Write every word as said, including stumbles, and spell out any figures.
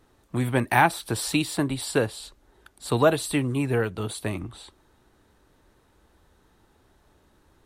We've been asked to cease and desist, so let us do neither of those things.